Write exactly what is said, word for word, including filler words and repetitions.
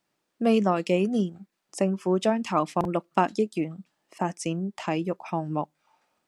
未來幾年，政府將投放六百億元發展體育項目